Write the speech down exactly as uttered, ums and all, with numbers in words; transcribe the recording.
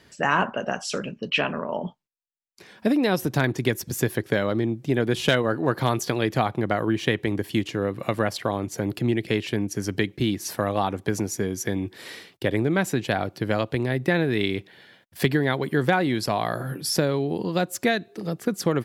that, but that's sort of the general. I think now's the time to get specific, though. I mean, you know, this show, we're, we're constantly talking about reshaping the future of, of restaurants, and communications is a big piece for a lot of businesses in getting the message out, developing identity, figuring out what your values are. So let's get let's get sort of